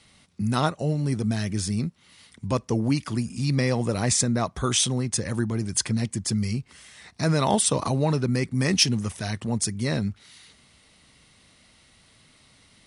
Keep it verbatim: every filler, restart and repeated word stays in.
not only the magazine, but the weekly email that I send out personally to everybody that's connected to me. And then also I wanted to make mention of the fact, once again,